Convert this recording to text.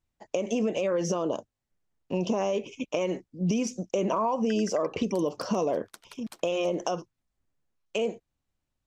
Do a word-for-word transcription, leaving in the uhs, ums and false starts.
and even Arizona. Okay. And these, and all these are people of color and of, and